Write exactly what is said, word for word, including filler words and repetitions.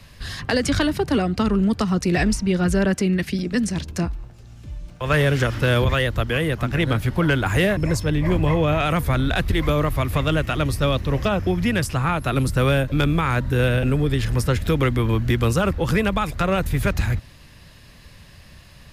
التي خلفتها الأمطار المتهطلة أمس بغزارة في بنزرت. وضعية رجعت وضعية طبيعية تقريبا في كل الأحياء. بالنسبة لليوم هو رفع الأتربة ورفع الفضلات على مستوى الطرقات، وبدينا إصلاحات على مستوى من معهد النموذج خمسة عشر أكتوبر ببنزرت، وخذينا بعض القرارات في فتح